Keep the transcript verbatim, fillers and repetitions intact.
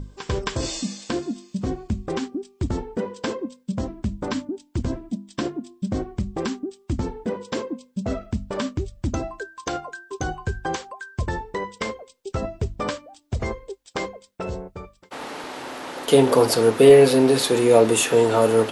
Game console repairs. In this video I'll be showing how to